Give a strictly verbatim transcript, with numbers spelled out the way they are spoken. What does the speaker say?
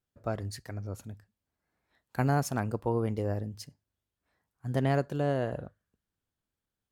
அப்பா இருந்துச்சு கண்ணதாசனுக்கு. கண்ணதாசன் அங்கே போக வேண்டியதாக இருந்துச்சு. அந்த நேரத்தில்